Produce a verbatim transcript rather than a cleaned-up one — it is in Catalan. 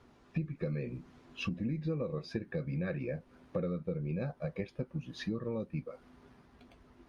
Típicament, s'utilitza la recerca binària per a determinar aquesta posició relativa.